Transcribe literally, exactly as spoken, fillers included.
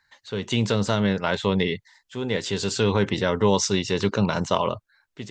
所以竞争上面来说，你 junior 其实是会比较弱势一些，就更难找了。